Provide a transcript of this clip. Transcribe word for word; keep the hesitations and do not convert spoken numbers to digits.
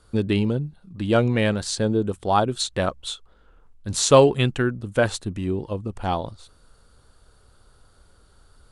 the demon, the young man ascended a flight of steps, and so entered the vestibule of the palace.